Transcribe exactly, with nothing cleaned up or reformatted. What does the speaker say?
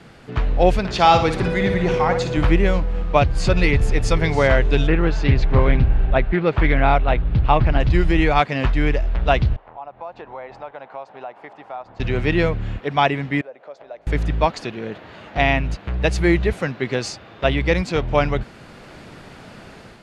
Orphan child, where it's been really, really hard to do video, but suddenly it's it's something where the literacy is growing. Like people are figuring out like, how can I do video? How can I do it like on a budget where it's not going to cost me like fifty thousand to do a video? It might even be that it costs me like fifty bucks to do it, and that's very different because like you're getting to a point where